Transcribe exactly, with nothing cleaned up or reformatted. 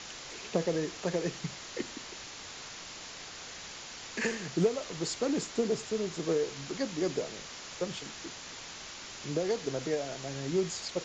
Tocca lì, tocca lì. لا لا بس بالي ستيل ستيل بجد بجد يعني ده مش ده بجد ما بي يعني يودز